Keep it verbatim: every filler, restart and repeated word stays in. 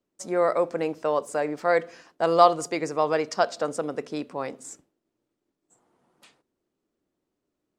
your opening thoughts. So you've heard that a lot of the speakers have already touched on some of the key points.